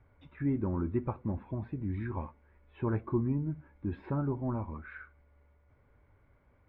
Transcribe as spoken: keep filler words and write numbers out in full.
Situé dans le département français du Jura, sur la commune de Saint-Laurent-la-Roche.